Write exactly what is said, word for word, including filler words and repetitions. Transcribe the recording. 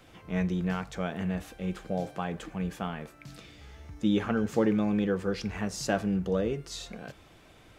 and the Noctua N F A twelve by twenty-five. The one hundred forty millimeter version has seven blades. Uh,